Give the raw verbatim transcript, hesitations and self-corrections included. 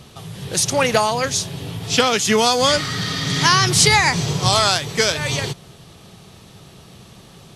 It's twenty dollars. Shosh, you want one? Um, sure. All right, good.